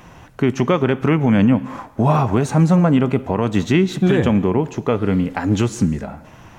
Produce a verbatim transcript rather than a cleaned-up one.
그 주가 그래프를 보면요. 와, 왜 삼성만 이렇게 벌어지지 싶을 네. 정도로 주가 흐름이 안 좋습니다.